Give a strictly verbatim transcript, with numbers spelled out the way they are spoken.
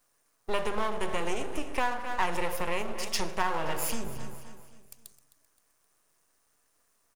La damonda dall'etica ha il referent tschentau alla fin.